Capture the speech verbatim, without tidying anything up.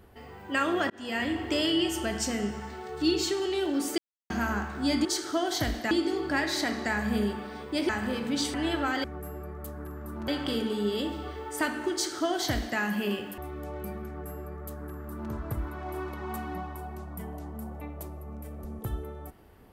नौ अध्याय तेईस वचन। यीशु ने उससे कहा, यदि हो सकता है कर सकता है, यही है विश्वास वाले के लिए सब कुछ हो सकता है।